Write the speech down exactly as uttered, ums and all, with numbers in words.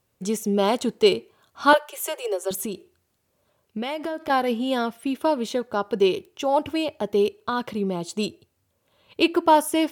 ਜਿਸ ਮੈਚ ਉੱਤੇ ਹਰ ਕਿਸੇ ਦੀ ਨਜ਼ਰ ਸੀ। ਮੈਂ ਗੱਲ ਕਰ ਰਹੀ ਹਾਂ ਫੀਫਾ ਵਿਸ਼ਵ ਕੱਪ ਦੇ ਚੌਂਹਠਵੇਂ ਅਤੇ ਆਖਰੀ ਮੈਚ ਦੀ। ਇੱਕ ਪਾਸੇ